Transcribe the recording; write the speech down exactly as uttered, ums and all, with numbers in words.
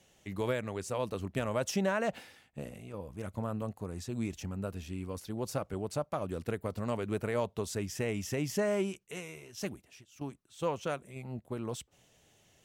il governo questa volta sul piano vaccinale. Eh, io vi raccomando ancora di seguirci, mandateci i vostri WhatsApp e WhatsApp audio al tre quattro nove due tre otto sei sei sei sei e seguiteci sui social in quello spazio.